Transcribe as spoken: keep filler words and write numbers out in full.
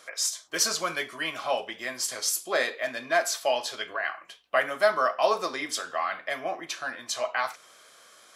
This is when the green hull begins to split and the nuts fall to the ground. By November, all of the leaves are gone and won't return until after